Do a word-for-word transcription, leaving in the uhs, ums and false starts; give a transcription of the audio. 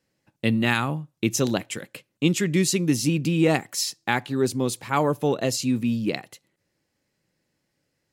And now, it's electric. Introducing the Z D X, Acura's most powerful S U V yet.